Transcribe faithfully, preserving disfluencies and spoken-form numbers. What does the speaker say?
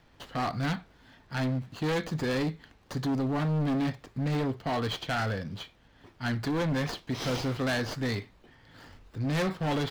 partner. I'm here today to do the one minute nail polish challenge. I'm doing this because of Leslie. The nail polish